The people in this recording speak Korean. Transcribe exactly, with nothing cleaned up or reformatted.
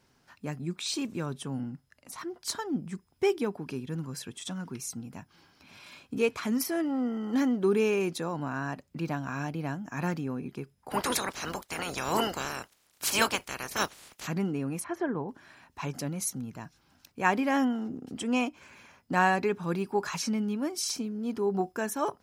약 육십여 종, 삼천육백여 곡에 이르는 것으로 추정하고 있습니다. 이게 단순한 노래죠. 뭐 아리랑 아리랑 아라리오 이렇게 공통적으로 반복되는 여운과 지역에 따라서 다른 내용의 사설로 발전했습니다. 이 아리랑 중에 나를 버리고 가시는 님은 심리도 못 가서